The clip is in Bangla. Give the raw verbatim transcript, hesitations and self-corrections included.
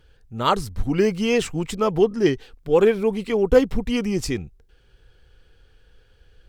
নার্স ভুলে গিয়ে সুচ না বদলে পরের রোগীকে ওটাই ফুটিয়ে দিয়েছেন।